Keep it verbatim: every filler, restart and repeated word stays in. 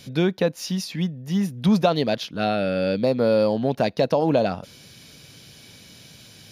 deux, quatre, six, huit, dix, douze derniers matchs. Là, euh, même euh, on monte à quatorze. Ouh là là.